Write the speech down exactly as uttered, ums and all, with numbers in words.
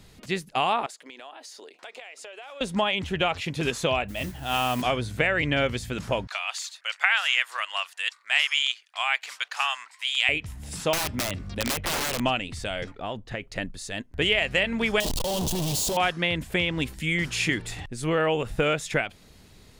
Just ask me nicely. Okay, so that was my introduction to the Sidemen. Um, I was very nervous for the podcast, but apparently everyone loved it. Maybe I can become the eighth Sidemen. They're making a lot of money, so I'll take ten percent. But yeah, then we went on to the Sidemen Family Feud shoot. This is where all the thirst traps